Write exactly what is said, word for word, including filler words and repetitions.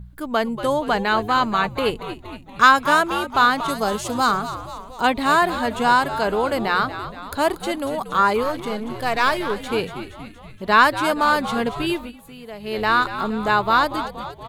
બંધો બનાવવા માટે આગામી પાંચ વર્ષમાં અઢાર હજાર કરોડના ખર્ચનું આયોજન કરાયું છે. રાજ્યમાં ઝડપી વિકસી રહેલા અમદાવાદ